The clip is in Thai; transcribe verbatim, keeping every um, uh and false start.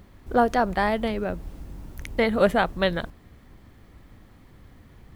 เราจับได้ในแบบในโทรศัพท์มันอะ